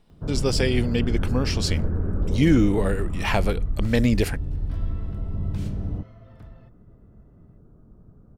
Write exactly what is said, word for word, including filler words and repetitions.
Is, let's say, even maybe the commercial scene. You are have a, a many different